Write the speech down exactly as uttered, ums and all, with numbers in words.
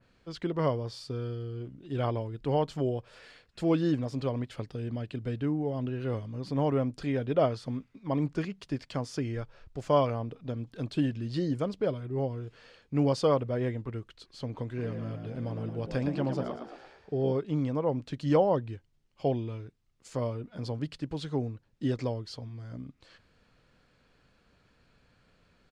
skulle behövas eh, i det här laget. Du har två, två givna centrala mittfältare i Michael Beidou och André Römer. Och sen har du en tredje där som man inte riktigt kan se på förhand den, en tydlig given spelare. Du har Noah Söderberg, egen produkt, som konkurrerar med Emmanuel Boateng kan man säga. Och ingen av dem tycker jag håller för en sån viktig position i ett lag som... Eh,